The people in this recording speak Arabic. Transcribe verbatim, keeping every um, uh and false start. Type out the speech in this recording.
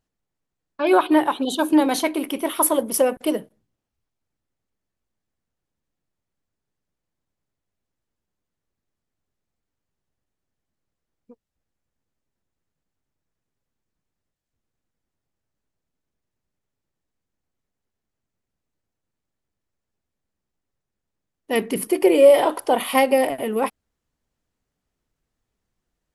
ايوه، احنا احنا شفنا مشاكل كتير حصلت بسبب كده. طيب تفتكري ايه اكتر حاجة الواحد